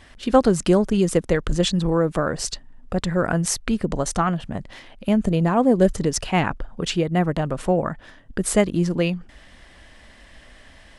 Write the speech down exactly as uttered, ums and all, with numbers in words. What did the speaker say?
She felt as guilty as if their positions were reversed, but to her unspeakable astonishment, Anthony not only lifted his cap, which he had never done before, but said easily,